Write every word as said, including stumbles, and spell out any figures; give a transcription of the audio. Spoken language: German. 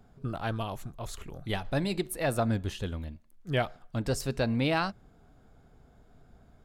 einen Eimer auf, aufs Klo. Ja, bei mir gibt es eher Sammelbestellungen. Ja. Und das wird dann mehr